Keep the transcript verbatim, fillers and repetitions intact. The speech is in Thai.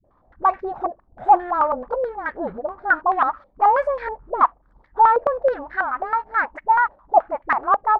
บางทีคนคนเรามันก็มีงานอื่นที่ต้องทำปะวะยังไม่ใช่ทำแบบเฮ้ยคุณจิ๋มค่ะได้ค่ะแค่หกเจ็ดแปดรอบเก้า